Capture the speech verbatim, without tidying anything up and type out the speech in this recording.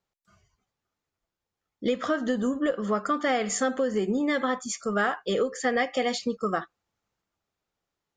L'épreuve de double voit quant à elle s'imposer Nina Bratskova et Oksana Kalashnikova.